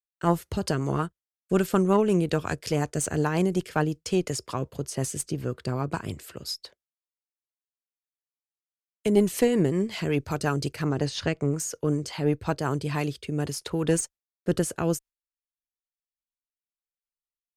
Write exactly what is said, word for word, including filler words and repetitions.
Auf Pottermore wurde von Rowling jedoch erklärt, dass alleine die Qualität des Brauprozesses die Wirkdauer beeinflusst. In den Filmen Harry Potter und die Kammer des Schreckens und Harry Potter und die Heiligtümer des Todes wird es aus